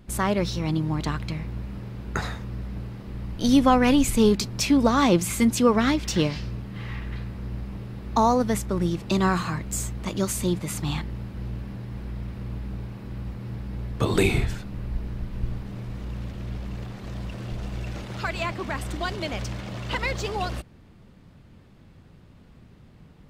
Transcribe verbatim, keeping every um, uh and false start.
outsider here anymore, Doctor. You've already saved two lives since you arrived here. All of us believe in our hearts that you'll save this man. Believe. Cardiac arrest, one minute. Hemorrhaging won't...